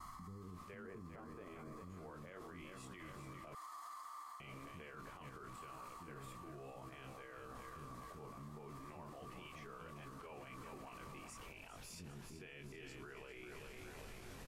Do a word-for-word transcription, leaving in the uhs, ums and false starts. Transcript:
There is something for every student of their comfort zone of their school and their quote-unquote normal teacher and going to one of these camps. It is really